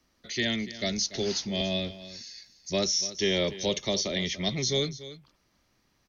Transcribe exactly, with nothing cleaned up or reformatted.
erklären ganz kurz mal, was der Podcaster eigentlich machen soll?